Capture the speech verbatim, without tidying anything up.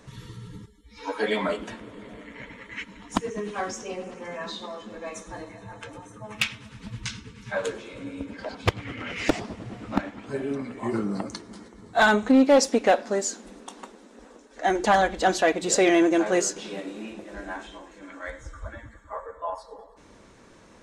Natalia Maite. Susan Powerstein, International Food Clinic at Harvard Law School. Tyler Jamie. I didn't hear that. Um, can you guys speak up, please? Um, Tyler, could you, I'm sorry, could you yeah, say your name again, Tyler please? Giannini, International Human Rights Clinic, Harvard Law School.